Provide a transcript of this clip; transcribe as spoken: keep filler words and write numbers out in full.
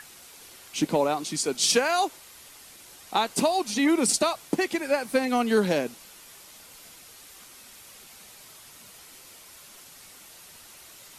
She called out and she said, Shell, I told you to stop picking at that thing on your head.